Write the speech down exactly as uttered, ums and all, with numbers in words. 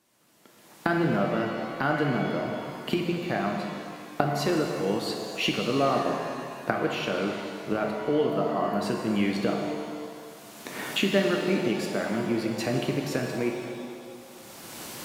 And another, and another, keeping count, until, of course, she got a larva. That would show that all of the hardness had been used up. She'd then repeat the experiment using ten cubic centimeters